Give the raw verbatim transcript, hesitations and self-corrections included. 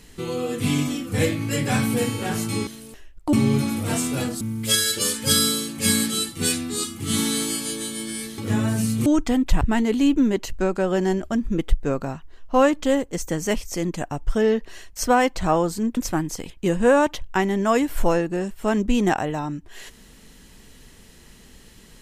Nur die Welt begann mit das Gut, was das Guten Tag, meine lieben Mitbürgerinnen und Mitbürger. Heute ist der sechzehnte April zweitausendzwanzig. Ihr hört eine neue Folge von Biene Alarm.